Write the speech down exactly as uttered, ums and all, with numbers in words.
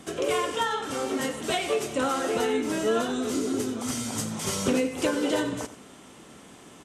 Can't blow my baby start playing with love. You make jump jump.